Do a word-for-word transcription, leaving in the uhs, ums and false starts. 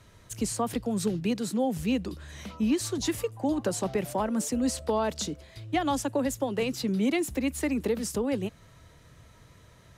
que sofre com zumbidos no ouvido e isso dificulta sua performance no esporte. E a nossa correspondente Miriam Spritzer entrevistou o elenco.